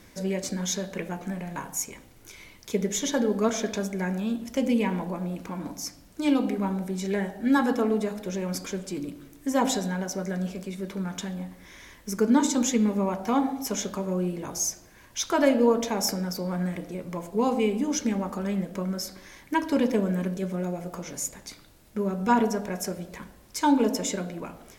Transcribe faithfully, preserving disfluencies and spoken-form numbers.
rozwijać nasze prywatne relacje. Kiedy przyszedł gorszy czas dla niej, wtedy ja mogłam jej pomóc. Nie lubiła mówić źle, nawet o ludziach, którzy ją skrzywdzili. Zawsze znalazła dla nich jakieś wytłumaczenie. Z godnością przyjmowała to, co szykował jej los. Szkoda jej było czasu na złą energię, bo w głowie już miała kolejny pomysł, na który tę energię wolała wykorzystać. Była bardzo pracowita. Ciągle coś robiła.